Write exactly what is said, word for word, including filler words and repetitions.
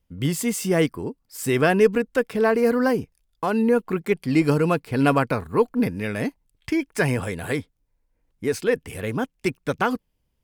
बिसिसिआईको सेवानिवृत्त खेलाडीहरूलाई अन्य क्रिकेट लिगहरूमा खेल्नबाट रोक्ने निर्णय ठिक चाहिँ होइन है। यसले धेरैमा तिक्तता